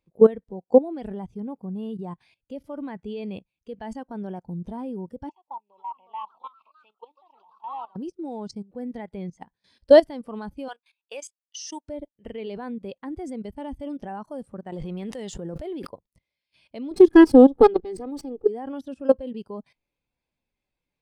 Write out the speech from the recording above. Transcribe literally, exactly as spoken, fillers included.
cuerpo, cómo me relaciono con ella, qué forma tiene, qué pasa cuando la contraigo, qué pasa cuando la relajo, se encuentra relajada ahora mismo o se encuentra tensa. Toda esta información es súper relevante antes de empezar a hacer un trabajo de fortalecimiento del suelo pélvico. En muchos casos, cuando pensamos en cuidar nuestro suelo pélvico,